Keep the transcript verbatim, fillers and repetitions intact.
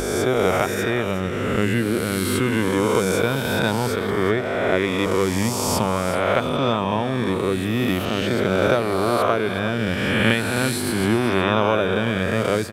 c'est ceux du podcast, avec des produits qui sont partout dans le monde, des produits, des franchises comme Star Wars, Spider-Man. Maintenant, le studio, j'ai rien à voir là-dedans, mais maintenant,